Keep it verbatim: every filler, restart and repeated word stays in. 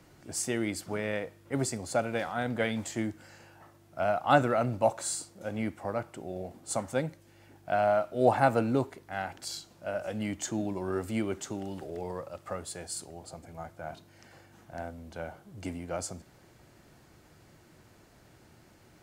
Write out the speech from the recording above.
a series where every single Saturday I am going to uh, either unbox a new product or something, uh, or have a look at uh, a new tool or review a tool or a process or something like that, and uh, give you guys some